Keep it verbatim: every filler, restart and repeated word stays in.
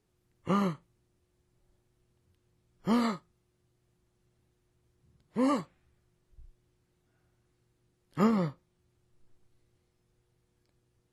Huh? Huh? Huh? Huh?